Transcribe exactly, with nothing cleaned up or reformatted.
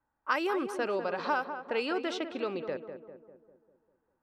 अयं सरोवरः त्रयोदश किलोमीटर्।